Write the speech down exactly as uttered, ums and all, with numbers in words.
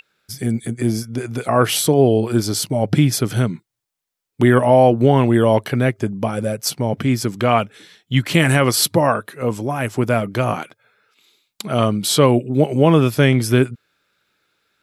in, is the, the, our soul is a small piece of him. We are all one. We are all connected by that small piece of God. You can't have a spark of life without God. Um, so w- one of the things that